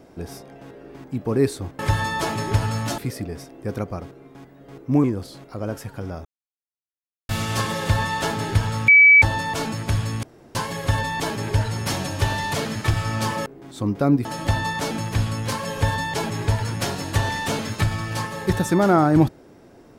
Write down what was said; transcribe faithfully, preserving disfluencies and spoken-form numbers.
y por eso difíciles de atrapar, muy unidos a Galaxia Escaldada. Son tan difíciles. Esta semana hemos